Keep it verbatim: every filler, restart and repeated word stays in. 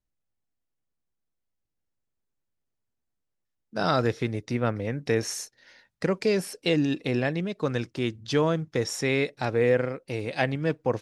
No, definitivamente es, creo que es el, el anime con el que yo empecé a ver eh, anime por